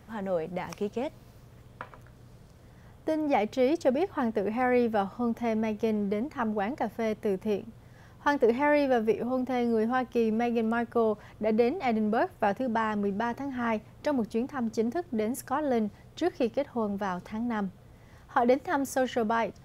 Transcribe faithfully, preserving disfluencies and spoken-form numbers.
Hà Nội đã ký kết. Tin giải trí cho biết hoàng tử Harry và hôn thê Meghan đến thăm quán cà phê từ thiện. Hoàng tử Harry và vị hôn thê người Hoa Kỳ Meghan Markle đã đến Edinburgh vào thứ Ba mười ba tháng hai trong một chuyến thăm chính thức đến Scotland trước khi kết hôn vào tháng năm. Họ đến thăm Social Bite,